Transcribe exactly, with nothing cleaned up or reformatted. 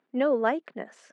no likeness.